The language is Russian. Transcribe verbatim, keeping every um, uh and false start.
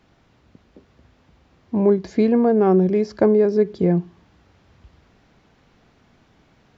мультфильмы на английском языке